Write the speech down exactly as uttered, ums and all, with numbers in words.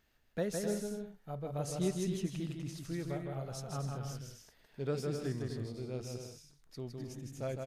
besser, aber was jetzt sicher gilt, ist, früher war alles anders. Ja, das ist immer so. Das, so ist die Zeit